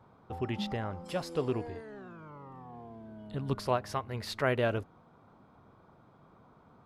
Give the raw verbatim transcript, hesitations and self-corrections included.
the footage down just a little bit. It looks like something straight out of